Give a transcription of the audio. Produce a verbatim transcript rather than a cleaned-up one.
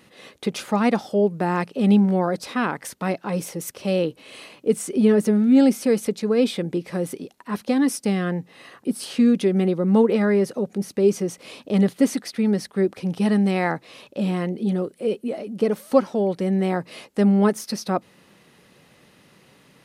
to try to hold back any more attacks by ISIS-K. It's, you know, it's a really serious situation because Afghanistan, it's huge in many remote areas, open spaces, and if this extremist group can get in there and, you know, get a foothold in there, then what's to stop